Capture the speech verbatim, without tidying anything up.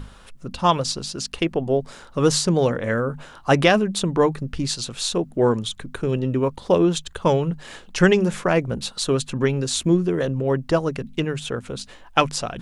The Thomisus is capable of a similar error. I gathered some broken pieces of silkworm's cocoon into a closed cone, turning the fragments so as to bring the smoother and more delicate inner surface outside.